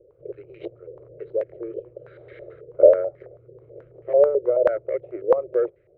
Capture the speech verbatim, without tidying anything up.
the east. Is that true? Uh, oh, God, I thought she'd won first.